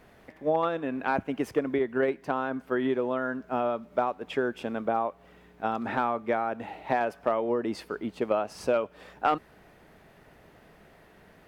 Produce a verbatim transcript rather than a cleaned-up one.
One, and I think it's going to be a great time for you to learn uh, about the church and about um, how God has priorities for each of us. So. Um,